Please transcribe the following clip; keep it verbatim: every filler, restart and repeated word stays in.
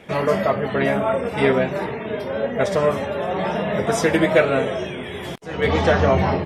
Product काफ़ी बढ़िया किए हुए हैं, कस्टमर अप्रिशिएट भी कर रहे हैं। Waiting charge of